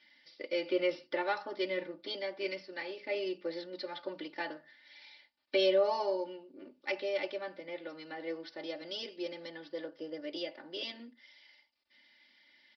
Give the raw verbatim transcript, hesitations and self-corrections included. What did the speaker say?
eh, tienes trabajo, tienes rutina, tienes una hija y pues es mucho más complicado. Pero mm, hay que, hay que mantenerlo. Mi madre gustaría venir, viene menos de lo que debería también.